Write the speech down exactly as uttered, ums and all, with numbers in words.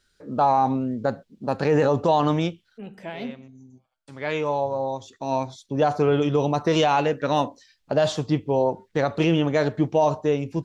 da, da, da trader autonomi. Ok. E, e magari ho, ho studiato il loro materiale, però adesso tipo per aprirmi magari più porte in futuro